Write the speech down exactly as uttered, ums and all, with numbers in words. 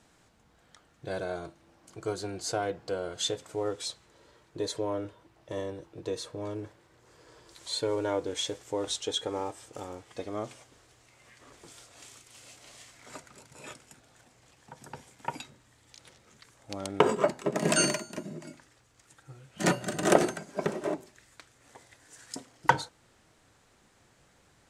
that uh, goes inside the shift-works, this one and this one. So now the shift-works just come off. Uh, take them off. One.